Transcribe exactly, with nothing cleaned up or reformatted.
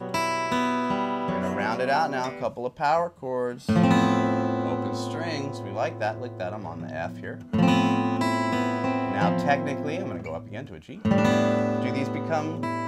We're going to round it out now, a couple of power chords. Open strings, we like that, like that, I'm on the F here. Now technically, I'm going to go up again to a G. Do these become